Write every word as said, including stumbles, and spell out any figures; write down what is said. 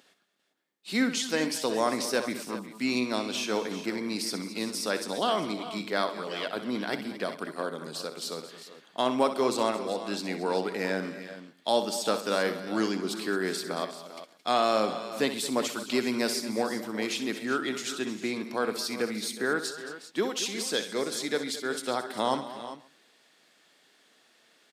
Huge thanks to Lonnie Seppi for being on the show and giving me some insights and allowing me to geek out, really. I mean, I geeked out pretty hard on this episode on what goes on at Walt Disney World and all the stuff that I really was curious about. Uh, thank you so much for giving us more information. If you're interested in being part of C W Spirits, do what she said. Go to C W spirits dot com.